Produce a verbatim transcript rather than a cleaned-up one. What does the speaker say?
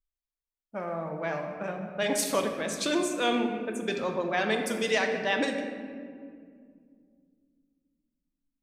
Uh, well, uh, thanks for the questions. Um, it's a bit overwhelming to be the academic.